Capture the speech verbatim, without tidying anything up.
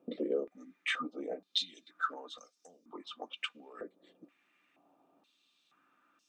live, and truly I did, because I always wanted to work.